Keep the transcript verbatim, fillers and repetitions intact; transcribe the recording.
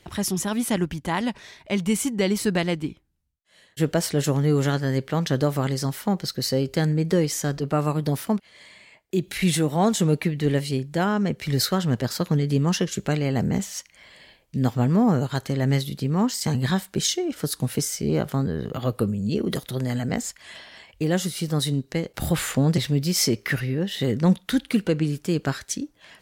Après son service à l'hôpital, elle décide d'aller se balader. Je passe la journée au jardin des plantes, j'adore voir les enfants parce que ça a été un de mes deuils, ça, de ne pas avoir eu d'enfants. Et puis je rentre, je m'occupe de la vieille dame et puis le soir je m'aperçois qu'on est dimanche et que je ne suis pas allée à la messe. Normalement, euh, rater la messe du dimanche, c'est un grave péché, il faut se confesser avant de recommunier ou de retourner à la messe. Et là je suis dans une paix profonde et je me dis c'est curieux, j'ai... donc toute culpabilité est partie.